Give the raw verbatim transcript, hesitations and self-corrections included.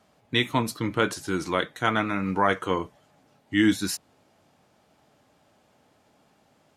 Nikon's competitors like Canon and Ricoh use the